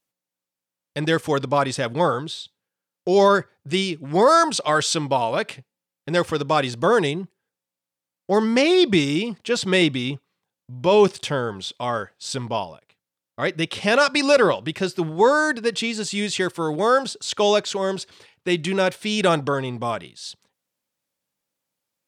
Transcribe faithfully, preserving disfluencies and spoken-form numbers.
and therefore the bodies have worms, or the worms are symbolic, and therefore the body's burning, or maybe, just maybe, both terms are symbolic. All right, they cannot be literal because the word that Jesus used here for worms, scolex worms, they do not feed on burning bodies.